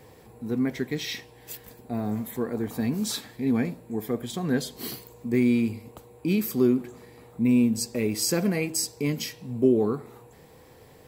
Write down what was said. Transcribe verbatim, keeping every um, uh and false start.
the metric-ish uh, for other things. Anyway, we're focused on this. The E flute needs a seven eighths inch bore